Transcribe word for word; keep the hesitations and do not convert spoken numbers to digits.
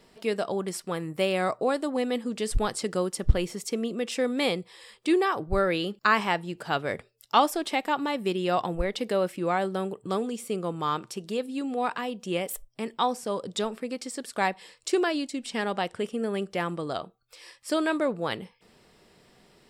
you're the oldest one there, or the women who just want to go to places to meet mature men, do not worry, I have you covered. Also, check out my video on where to go if you are a lon- lonely single mom to give you more ideas. And also, don't forget to subscribe to my YouTube channel by clicking the link down below. So number one,